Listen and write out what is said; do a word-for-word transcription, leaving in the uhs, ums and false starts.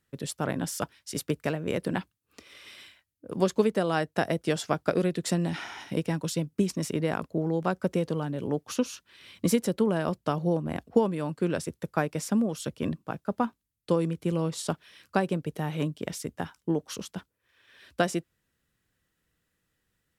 yritystarinassa, siis pitkälle vietynä. Voisi kuvitella, että, että jos vaikka yrityksen ikään kuin siihen bisnesideaan kuuluu vaikka tietynlainen luksus, niin sitten se tulee ottaa huomioon, huomioon kyllä sitten kaikessa muussakin, vaikkapa toimitiloissa. Kaiken pitää henkiä sitä luksusta. Tai sitten